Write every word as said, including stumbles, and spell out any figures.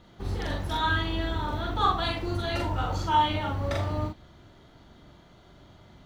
เสียใจอ่ะแล้วต่อไปกูจะอยู่กับใครอ่ะมึง